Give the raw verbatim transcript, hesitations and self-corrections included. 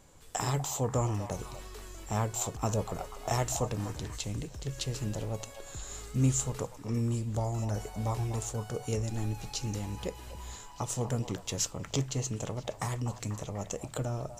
Add photo అని ఉంటుంది, add ఫో అదొక యాడ్ ఫోటో మీద క్లిక్ చేయండి. క్లిక్ చేసిన తర్వాత మీ ఫోటో మీకు బాగుండదు బాగుండే ఫోటో ఏదైనా అనిపించింది అంటే ఆ ఫోటోని క్లిక్ చేసుకోండి. క్లిక్ చేసిన తర్వాత యాడ్ నొక్కిన తర్వాత ఇక్కడ